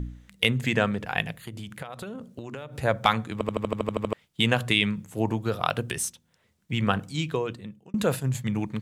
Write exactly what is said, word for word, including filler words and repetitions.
Entweder mit einer Kreditkarte oder per Banküberweisung, je nachdem, wo du gerade bist. Wie man eGold in unter fünf Minuten